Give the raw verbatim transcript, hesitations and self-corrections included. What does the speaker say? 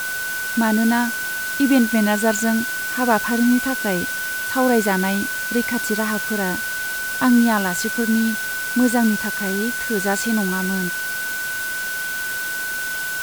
मानोना इभेन्ट मेनेजारजों हाबाफारिनि थाखाय सावरायजानाय रैखाथि राहाफोरा आंनि आलासिफोरनि मोजांनि थाखाय थोजासे नङामोन।